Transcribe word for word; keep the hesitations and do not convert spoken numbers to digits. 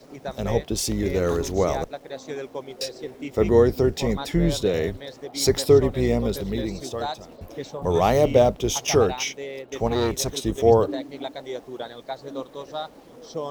and hope to see you there as well. February thirteenth, Tuesday, six thirty p.m. is the meeting start time. Moriah Baptist Church, twenty-eight sixty-four